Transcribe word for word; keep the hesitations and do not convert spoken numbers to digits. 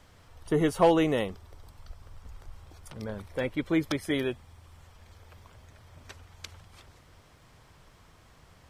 to His holy name. Amen. Thank you. Please be seated.